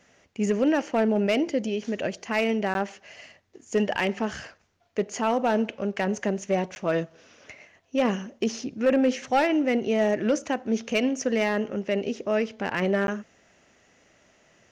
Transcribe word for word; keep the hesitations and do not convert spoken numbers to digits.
Diese wundervollen Momente, die ich mit euch teilen darf, sind einfach bezaubernd und ganz, ganz wertvoll. Ja, ich würde mich freuen, wenn ihr Lust habt, mich kennenzulernen und wenn ich euch bei einer